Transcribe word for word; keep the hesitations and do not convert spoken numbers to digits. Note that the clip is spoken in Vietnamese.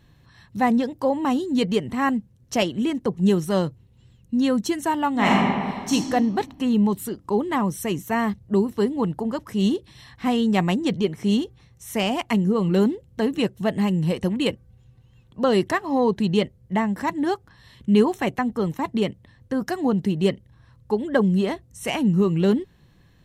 và những cỗ máy nhiệt điện than chạy liên tục nhiều giờ. Nhiều chuyên gia lo ngại chỉ cần bất kỳ một sự cố nào xảy ra đối với nguồn cung cấp khí hay nhà máy nhiệt điện khí sẽ ảnh hưởng lớn tới việc vận hành hệ thống điện. Bởi các hồ thủy điện đang khát nước, nếu phải tăng cường phát điện từ các nguồn thủy điện cũng đồng nghĩa sẽ ảnh hưởng lớn